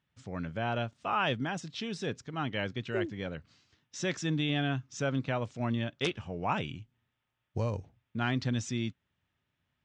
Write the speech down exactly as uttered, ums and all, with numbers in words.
Four, Nevada. Five, Massachusetts. Come on, guys, get your act together. Six, Indiana. Seven, California. Eight, Hawaii. Whoa. Nine, Tennessee.